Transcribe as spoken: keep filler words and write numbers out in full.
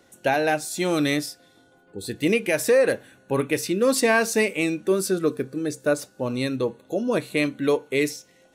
instalaciones, pues se tiene que hacer, porque si no se hace, entonces lo que tú me estás poniendo como ejemplo es